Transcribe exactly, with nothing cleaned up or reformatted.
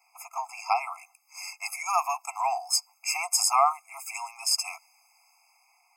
difficulty hiring. If you have open roles, chances are you're feeling this too.